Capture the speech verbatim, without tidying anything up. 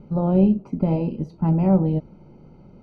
Lloyd today is primarily